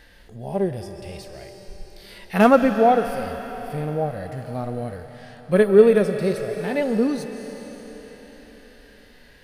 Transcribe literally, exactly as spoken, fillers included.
water doesn't taste right. And I'm a big water fan, a fan of water. I drink a lot of water. But it really doesn't taste right. And I didn't lose